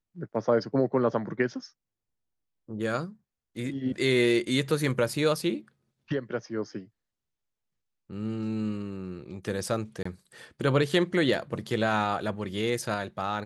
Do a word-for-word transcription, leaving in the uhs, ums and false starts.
Me pasa eso como con las hamburguesas ¿Ya? ¿Y, y eh, ¿y esto siempre ha sido así? siempre ha sido así. Mm, interesante. Pero por ejemplo, ya, porque la, la hamburguesa, el pan,